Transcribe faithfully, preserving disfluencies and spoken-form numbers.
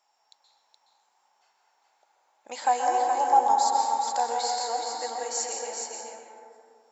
Михаил Ломоносов, второй сезон, первая серия.